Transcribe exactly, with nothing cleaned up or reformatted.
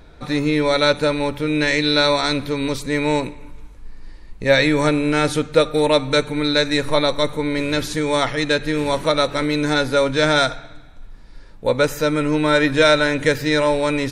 ولا تموتن إلا وأنتم مسلمون. يا أيها الناس اتقوا ربكم الذي خلقكم من نفس واحدة وخلق منها زوجها وبث منهما رجالا كثيرا ونساء